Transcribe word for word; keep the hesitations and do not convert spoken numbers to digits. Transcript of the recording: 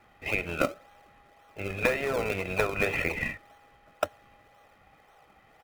Yella. Yella yiwen yella ulac-it.